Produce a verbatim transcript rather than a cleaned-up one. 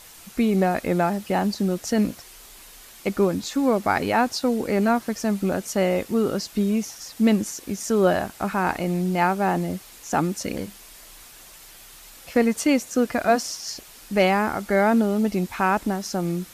biler eller have fjernsynet tændt, at gå en tur, bare jer to, eller for eksempel at tage ud og spise, mens I sidder og har en nærværende samtale. Kvalitetstid kan også være at gøre noget med din partner, som